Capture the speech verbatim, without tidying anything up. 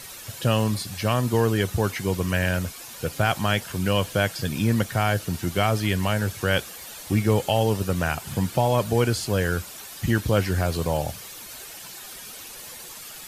Tones, John Gorley of Portugal the Man, the Fat Mike from NoFX, and Ian Mackay from Fugazi and Minor Threat. We go all over the map. From Fall Out Boy to Slayer, Pure Pleasure has it all.